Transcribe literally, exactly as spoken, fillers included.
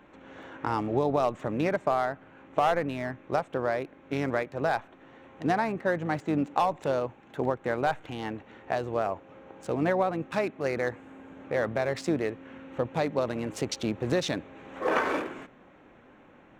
Um, we'll weld from near to far, far to near, left to right, and right to left. And then I encourage my students also to work their left hand as well. So when they're welding pipe later, they're better suited for pipe welding in six G position.